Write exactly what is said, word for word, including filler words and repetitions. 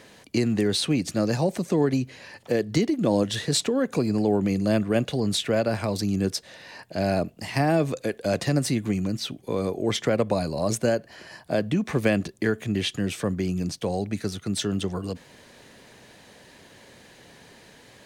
in their suites. Now, the Health Authority uh, did acknowledge historically in the Lower Mainland, rental and strata housing units uh, have uh, uh, tenancy agreements uh, or strata bylaws that uh, do prevent air conditioners from being installed because of concerns over the